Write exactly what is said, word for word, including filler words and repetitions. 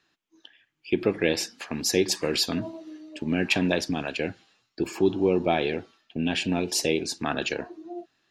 He progressed from salesperson to merchandise manager to footwear buyer to national sales manager.